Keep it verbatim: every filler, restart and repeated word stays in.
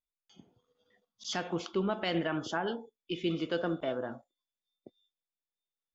S'acostuma a prendre amb sal i fins i tot amb pebre.